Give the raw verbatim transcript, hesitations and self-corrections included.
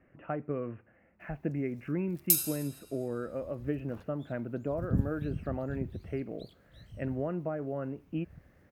type of, has to be a dream sequence or a, a vision of some kind, but the daughter emerges from underneath the table, and one by one, each